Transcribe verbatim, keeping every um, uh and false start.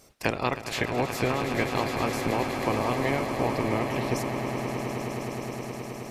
Der Arktische Ozean wird auch als Nordpolarmeer oder Nördliches